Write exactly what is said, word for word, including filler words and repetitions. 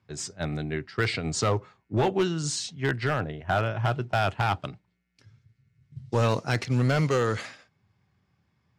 and the nutrition. So what was your journey? How did, how did that happen? Well, I can remember